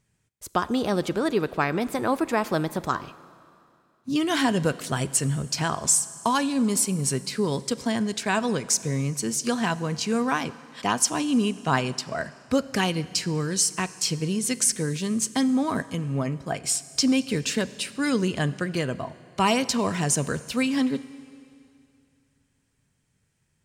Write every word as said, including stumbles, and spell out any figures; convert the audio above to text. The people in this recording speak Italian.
SpotMe eligibility requirements and overdraft limits apply. You know how to book flights and hotels. All you're missing is a tool to plan the travel experiences you'll have once you arrive. That's why you need Viator. Book guided tours, activities, excursions, and more in one place to make your trip truly unforgettable. Viator has over three hundred